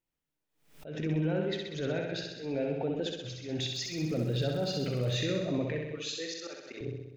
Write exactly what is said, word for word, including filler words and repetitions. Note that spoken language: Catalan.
El Tribunal disposarà que es tinguen en compte qüestions siguin plantejades en relació amb aquest procés selectiu.